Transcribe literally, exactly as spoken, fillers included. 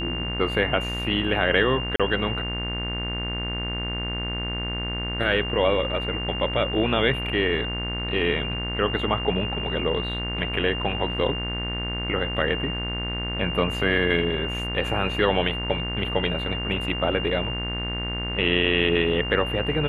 Entonces así les agrego, creo que nunca he probado hacerlo con papa. Una vez que eh, creo que eso es más común, como que los mezclé con hot dog, los espaguetis. Entonces esas han sido como mis, com- mis combinaciones principales, digamos. Eh, pero fíjate que no